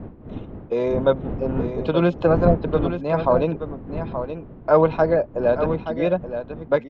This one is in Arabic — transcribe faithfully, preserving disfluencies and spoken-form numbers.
التو دو ليست مثلا هتبقى مبنيه حوالين اول حاجه الاهداف الكبيره،